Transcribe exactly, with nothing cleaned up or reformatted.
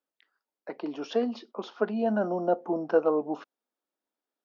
Aquells ocells els farien en una punta del bufet.